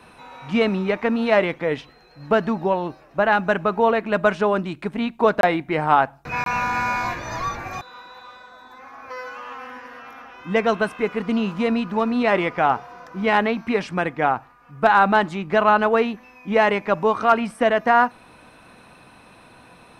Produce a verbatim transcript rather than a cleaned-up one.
گێمی یەکەمی یاریەکەش بە دوو گۆڵ بەرامبەر بە گۆڵێک لە بەرژەوەندی کفری کۆتایی پێهات. لەگەڵ دەستپێکردنی گێمی دووەمی یاریەکە یانەی پێشمەرگە بە ئامانجی گەڕانەوەی یاریەکە بۆ خاڵی سەرەتا